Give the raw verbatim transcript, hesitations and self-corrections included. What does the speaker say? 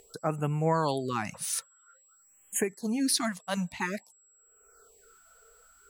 of the moral life. So can you sort of unpack